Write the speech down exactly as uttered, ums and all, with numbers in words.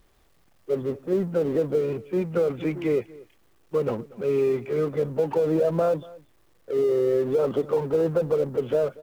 del distrito, dirigente del distrito, así que, bueno, eh, creo que en pocos días más eh, ya se concreta para empezar